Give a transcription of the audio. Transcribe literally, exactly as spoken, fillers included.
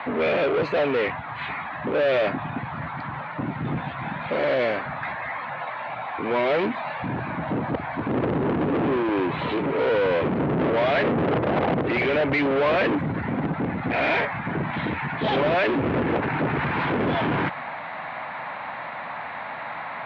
Where, what's down there? Where? Where? One. Two. One. You're gonna be one? Huh? One.